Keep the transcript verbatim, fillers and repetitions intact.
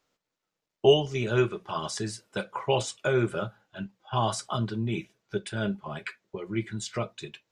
All the overpasses that cross over and pass underneath the turnpike were reconstructed.